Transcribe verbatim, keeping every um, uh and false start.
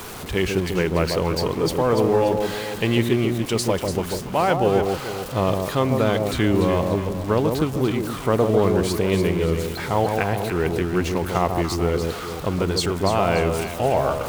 Made by so and so in this part of the world, and you can, you can just like the books of the Bible, uh, come back to uh, a relatively credible understanding of how accurate the original copies that um, that survive are.